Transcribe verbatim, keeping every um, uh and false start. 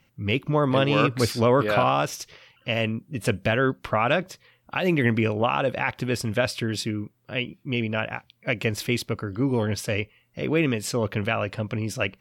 make more money with lower yeah. costs, and it's a better product, I think there are going to be a lot of activist investors who, I, maybe not a- against Facebook or Google, are going to say, hey, wait a minute, Silicon Valley companies, like,